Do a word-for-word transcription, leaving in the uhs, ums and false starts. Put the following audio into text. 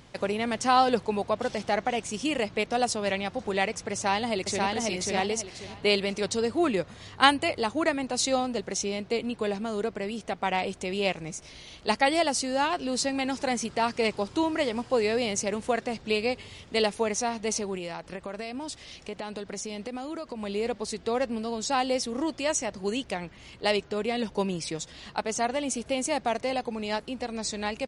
Corina Machado los convocó a protestar para exigir respeto a la soberanía popular expresada en las elecciones presidenciales del veintiocho de julio, ante la juramentación del presidente Nicolás Maduro prevista para este viernes. Las calles de la ciudad lucen menos transitadas que de costumbre y hemos podido evidenciar un fuerte despliegue de las fuerzas de seguridad. Recordemos que tanto el presidente Maduro como el líder opositor Edmundo González Urrutia se adjudican la victoria en los comicios, a pesar de la insistencia de parte de la comunidad internacional que